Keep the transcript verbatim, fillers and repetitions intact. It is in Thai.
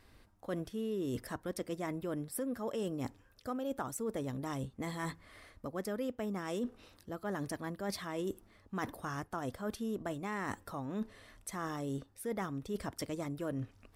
คนที่ขับรถจักรยานยนต์ซึ่งเขาเองเนี่ยก็ไม่ได้ต่อสู้แต่อย่างใดนะคะบอกว่าจะรีบไปไหนแล้วก็หลังจากนั้นก็ใช้หมัดขวาต่อยเข้าที่ใบหน้าของชายเสื้อดำที่ขับจักรยานยนต์